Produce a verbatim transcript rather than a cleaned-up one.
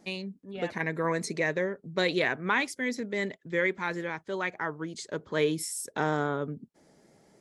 yeah. but kind of growing together. But yeah, my experience has been very positive. I feel like I reached a place um,